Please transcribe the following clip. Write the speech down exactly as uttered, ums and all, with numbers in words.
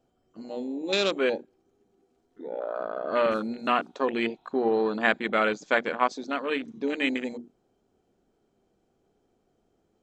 I'm a little bit uh, not totally cool and happy about is the fact that Hasu's not really doing anything